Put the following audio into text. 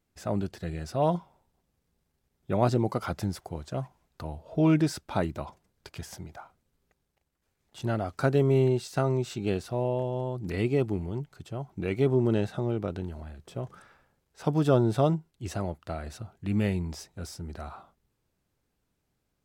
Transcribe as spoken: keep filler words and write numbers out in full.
사운드 트랙에서 영화 제목과 같은 스코어죠. 더 홀드 스파이더 듣겠습니다. 지난 아카데미 시상식에서 네 개 부문, 그죠? 네 개 부문의 상을 받은 영화였죠. 서부전선 이상 없다에서 리메인스였습니다.